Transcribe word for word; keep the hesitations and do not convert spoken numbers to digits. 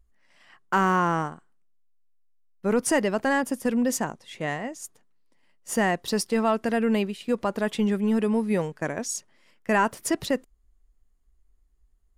A v roce devatenáct set sedmdesát šest se přestěhoval teda do nejvyššího patra činžovního domu v Yonkers. Krátce před